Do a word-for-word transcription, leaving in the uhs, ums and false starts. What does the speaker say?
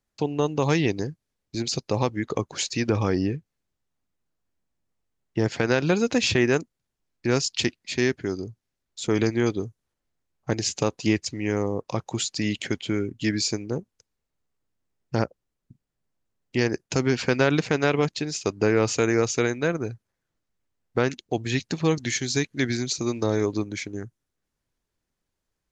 ondan daha yeni. Bizim set daha büyük. Akustiği daha iyi. Yani Fenerler zaten şeyden biraz çek- şey yapıyordu. Söyleniyordu. Hani stat yetmiyor, akustiği kötü gibisinden. Ya, yani tabii Fenerli Fenerbahçe'nin stadı, Galatasaray Galatasaray'ın nerede? Ben objektif olarak düşünsek bile bizim stadın daha iyi olduğunu düşünüyorum.